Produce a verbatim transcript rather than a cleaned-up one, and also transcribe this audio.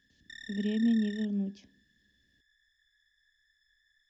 Время не вернуть.